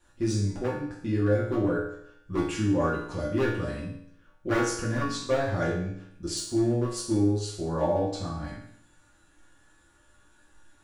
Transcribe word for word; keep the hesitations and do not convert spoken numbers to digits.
His important theoretical work, The True Art of Clavier Playing, was pronounced by Haydn the school of schools for all time.